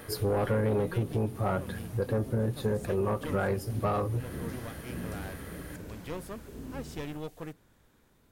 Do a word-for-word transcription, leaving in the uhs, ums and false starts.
There is water in a cooking pot. The temperature cannot rise above. Buongiorno,